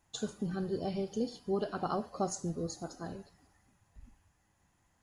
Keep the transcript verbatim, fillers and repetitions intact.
Schriftenhandel erhältlich, wurde aber auch kostenlos verteilt.